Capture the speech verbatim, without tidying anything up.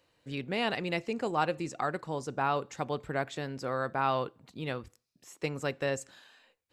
viewed man. I mean, I think a lot of these articles about troubled productions or about, you know, things like this,